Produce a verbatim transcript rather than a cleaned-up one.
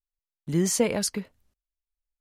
ledsagerske